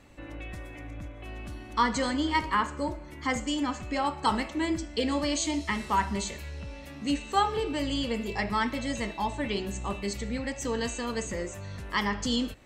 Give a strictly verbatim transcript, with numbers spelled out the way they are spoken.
Our journey at AFCO has been of pure commitment, innovation and partnership. We firmly believe in the advantages and offerings of distributed solar services, and our team